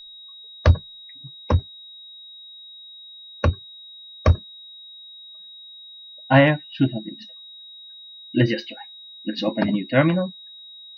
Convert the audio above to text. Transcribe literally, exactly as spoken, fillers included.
I have two thousand installed. Let's just try. Let's open a new terminal.